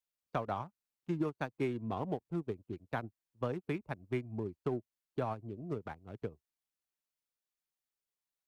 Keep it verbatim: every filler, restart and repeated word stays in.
Sau đó, Kiyosaki mở một thư viện truyện tranh với phí thành viên mười xu cho những người bạn ở trường.